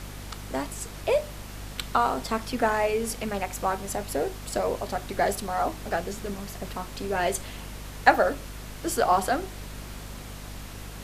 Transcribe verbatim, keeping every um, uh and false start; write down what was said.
that's it. I'll talk to you guys in my next Vlogmas episode, so I'll talk to you guys tomorrow. Oh my god, this is the most I've talked to you guys ever. This is awesome.